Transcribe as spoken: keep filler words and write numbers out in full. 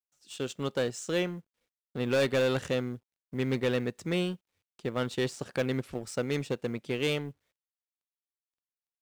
של שנות ה-עשרים. אני לא אגלה לכם מי מגלם את מי, כיוון שיש שחקנים מפורסמים שאתם מכירים.